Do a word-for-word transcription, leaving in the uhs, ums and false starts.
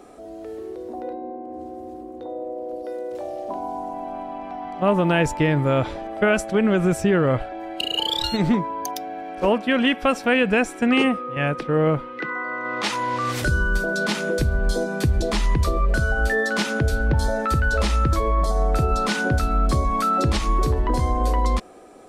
That was a nice game though. First win with this hero. Told you, leap us for your destiny? Yeah, true.